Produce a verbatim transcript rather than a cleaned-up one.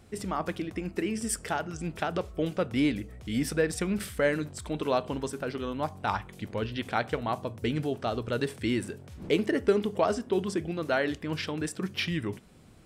Esse mapa aqui ele tem três escadas em cada ponta dele, e isso deve ser um inferno de descontrolar quando você tá jogando no ataque, o que pode indicar que é um mapa bem voltado para defesa. Entretanto, quase todo o segundo andar ele tem um chão destrutível,